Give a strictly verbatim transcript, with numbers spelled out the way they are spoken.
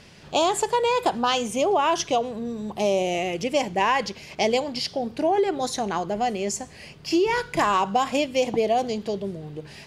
É essa caneca, mas eu acho que é um, um é, de verdade, ela é um descontrole emocional da Vanessa que acaba reverberando em todo mundo.